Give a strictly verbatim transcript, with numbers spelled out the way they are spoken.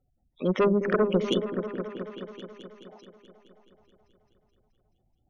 Entonces creo que sí.